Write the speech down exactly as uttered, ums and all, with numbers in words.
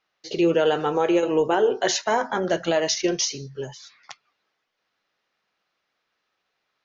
Descriure la memòria global es fa amb declaracions simples.